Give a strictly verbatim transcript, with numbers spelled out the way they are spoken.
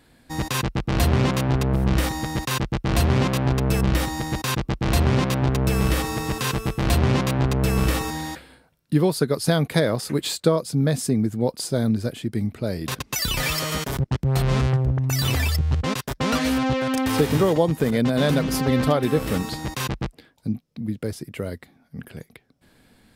You've also got sound chaos, which starts messing with what sound is actually being played. So you can draw one thing in and end up with something entirely different. And we basically drag and click.